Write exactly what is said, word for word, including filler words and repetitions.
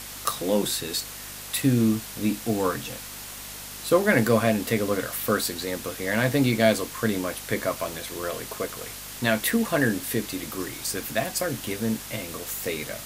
closest to the origin. So we're going to go ahead and take a look at our first example here, and I think you guys will pretty much pick up on this really quickly. Now two hundred fifty degrees, if that's our given angle theta,